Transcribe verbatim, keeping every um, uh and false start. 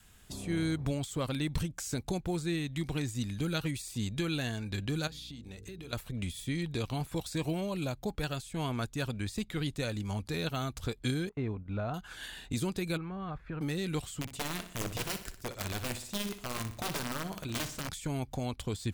Messieurs, bonsoir. Les B R I C S, composés du Brésil, de la Russie, de l'Inde, de la Chine et de l'Afrique du Sud, renforceront la coopération en matière de sécurité alimentaire entre eux et au-delà. Ils ont également affirmé leur soutien indirect à la Russie en condamnant les sanctions contre ce